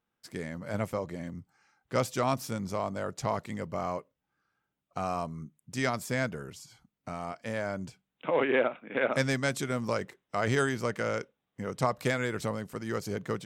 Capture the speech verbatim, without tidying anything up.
game, N F L game. Gus Johnson's on there talking about um, Deion Sanders, uh, and oh yeah, yeah, and they mentioned him like I hear he's like a you know top candidate or something for the U S A head coach